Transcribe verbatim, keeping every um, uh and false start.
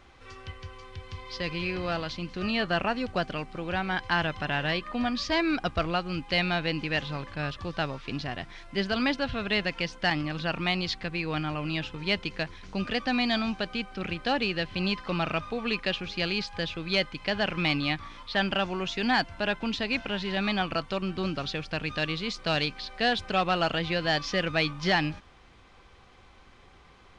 Seguiu a la sintonia de Ràdio quatre, el programa Ara per Ara, i comencem a parlar d'un tema ben divers al que escoltàveu fins ara. Des del mes de febrer d'aquest any, els armenis que viuen a la Unió Soviètica, concretament en un petit territori definit com a República Socialista Soviètica d'Armènia, s'han revolucionat per aconseguir precisament el retorn d'un dels seus territoris històrics, que es troba a la regió d'Azerbaidjan,